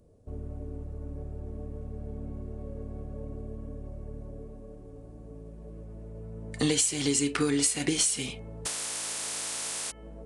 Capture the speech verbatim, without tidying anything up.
Laissez les épaules s'abaisser.